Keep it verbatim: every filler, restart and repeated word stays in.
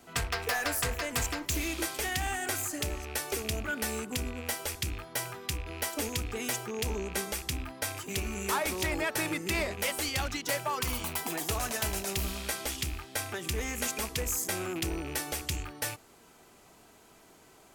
Quero ser feliz contigo, quero ser teu ombro amigo. Tu tens tudo que eu aí, J Neto M T, esse é o D J Paulinho. Mas olha nós, às vezes tropeçamos.